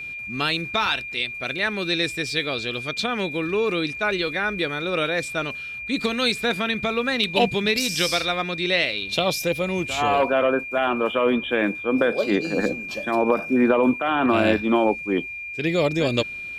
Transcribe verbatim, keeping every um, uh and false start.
ma in parte parliamo delle stesse cose, lo facciamo con loro, il taglio cambia ma loro restano qui con noi. Stefano Impallomeni, buon Ops. pomeriggio, parlavamo di lei. Ciao Stefanuccio. Ciao caro Alessandro, ciao Vincenzo. Beh sì, eh, siamo partiti da lontano eh. e di nuovo qui. Ti ricordi quando